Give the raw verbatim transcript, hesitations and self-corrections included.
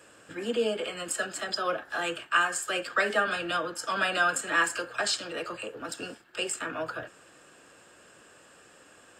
read it, and then sometimes I would like ask, like write down my notes on my notes and ask a question and be like, okay, once we FaceTime, okay.